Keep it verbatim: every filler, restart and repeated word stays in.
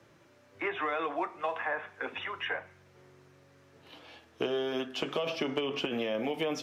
Israel would not have a future. Yy, czy Kościół był, czy nie? Mówiąc